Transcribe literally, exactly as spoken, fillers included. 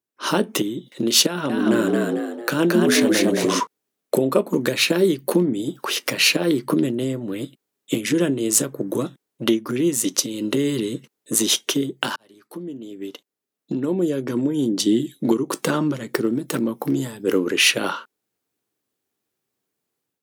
Hati ni shaaha munaana kandi omushana nigujwa. Kwonka kuruga shaaha ikumi kuhika shaaha ikumi n'emwe enjura neeza kugwa diguri zikyendeere zihike ahari ikumi n'ibiri. N'omuyaga mwingi gurikutambura kiromita makumi abiri buri shaaha.